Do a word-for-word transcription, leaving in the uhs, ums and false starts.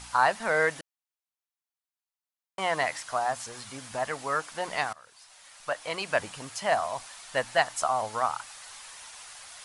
I've heard that annex classes do better work than ours, but anybody can tell that that's all rot.